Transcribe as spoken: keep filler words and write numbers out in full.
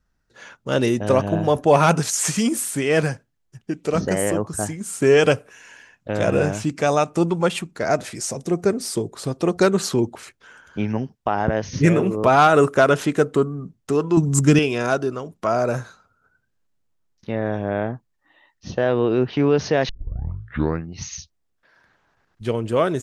Mano, ele troca uma Aham. porrada sincera. Ele troca Sério, soco cara. sincera. O cara Aham. fica lá todo machucado, filho, só trocando soco, só trocando soco, filho. E não para, E cê é não louco. para, o cara fica todo, todo desgrenhado e não para. Aham. Cê é louco. O que você acha, Jones? John Jones?